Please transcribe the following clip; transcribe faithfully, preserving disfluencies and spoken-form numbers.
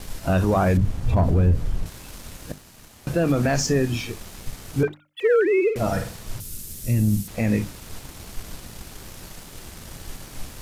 uh, who I had taught with. I sent them a message that, uh, and and it